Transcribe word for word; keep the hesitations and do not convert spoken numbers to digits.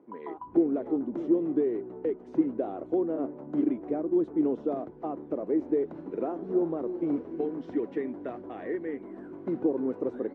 Con la conducción de Exilda Arjona y Ricardo Espinosa a través de Radio Martí once ochenta A M y por nuestras frecuencias.